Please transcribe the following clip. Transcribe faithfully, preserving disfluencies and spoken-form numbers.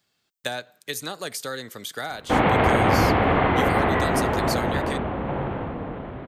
that it's not like starting from scratch because you've already done something. So in your case,